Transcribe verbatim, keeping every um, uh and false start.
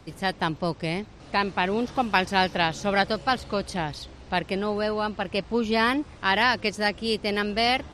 Tampoc, eh? Tant per uns com pels altres, sobretot pels cotxes, perquè no ho veuen, perquè pugen, ara aquests d'aquí tenen verd,